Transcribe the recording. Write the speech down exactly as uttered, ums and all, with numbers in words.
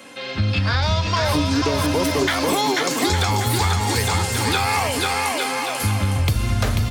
I'm who you don't fuck with. No, no, no.